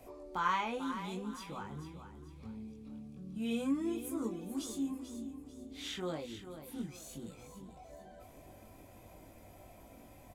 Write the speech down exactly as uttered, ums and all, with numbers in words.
白银泉。云自无心，水自闲。